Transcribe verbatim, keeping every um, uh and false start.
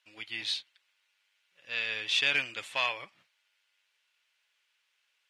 which is uh, sharing the power